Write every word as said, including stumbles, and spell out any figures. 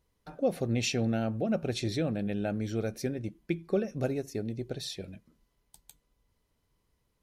L'acqua fornisce una buona precisione nella misurazione di piccole variazioni di pressione.